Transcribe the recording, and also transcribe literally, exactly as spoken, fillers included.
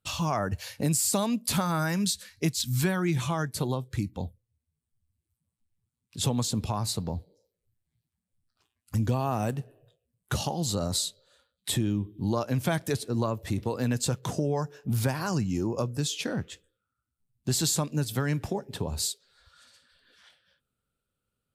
hard. And sometimes it's very hard to love people. It's almost impossible. And God calls us to love. In fact, it's love people, and it's a core value of this church. This is something that's very important to us.